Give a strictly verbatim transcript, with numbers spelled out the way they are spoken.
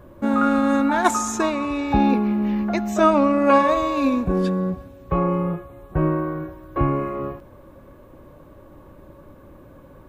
And I say it's alright.